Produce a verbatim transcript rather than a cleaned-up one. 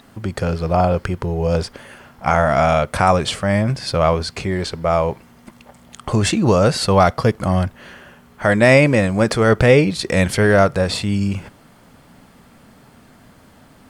because a lot of people was our uh, college friends. So I was curious about who she was. So I clicked on her name and went to her page and figured out that she